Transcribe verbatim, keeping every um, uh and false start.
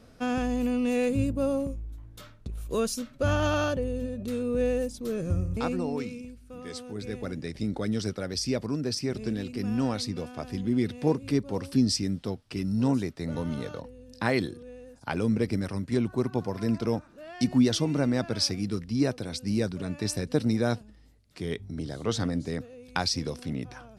Unable to force the body to do its will. Hablo hoy, después de cuarenta y cinco años de travesía por un desierto en el que no ha sido fácil vivir, porque por fin siento que no le tengo miedo. A él, al hombre que me rompió el cuerpo por dentro y cuya sombra me ha perseguido día tras día durante esta eternidad que, milagrosamente, ha sido finita.